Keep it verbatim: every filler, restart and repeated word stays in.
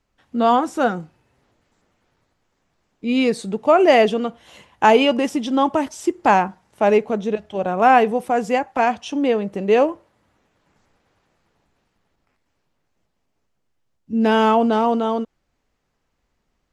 Nossa, isso, do colégio. Eu não- Aí eu decidi não participar. Falei com a diretora lá e vou fazer a parte o meu, entendeu? Não, não, não.